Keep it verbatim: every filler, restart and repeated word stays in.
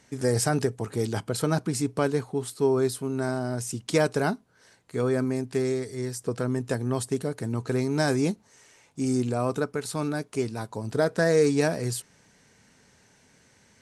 Interesante, porque las personas principales justo es una psiquiatra que obviamente es totalmente agnóstica, que no cree en nadie, y la otra persona que la contrata a ella es